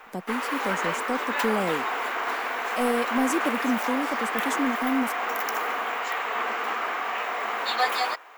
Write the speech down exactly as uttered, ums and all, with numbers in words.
πατήσει το σωστό το play. Ε, μαζί, παιδικοί μου φίλοι, θα προσπαθήσουμε να κάνουμε αυτό.